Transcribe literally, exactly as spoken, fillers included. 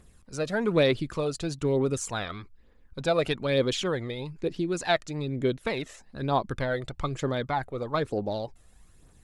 As I turned away, he closed his door with a slam, a delicate way of assuring me that he was acting in good faith and not preparing to puncture my back with a rifle ball.